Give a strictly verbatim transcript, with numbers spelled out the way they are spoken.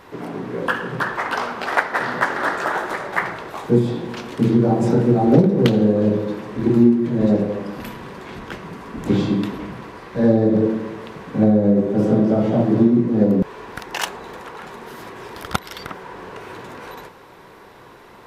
እሺ እዚህ ጋር አመሰግናለሁ። እንግዲህ እሺ በሰንዛሻ እንግዲህ